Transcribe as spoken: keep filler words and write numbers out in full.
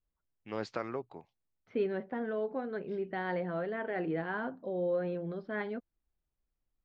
No es tan loco. Sí, no es tan loco no- ni tan alejado de la realidad o en unos años.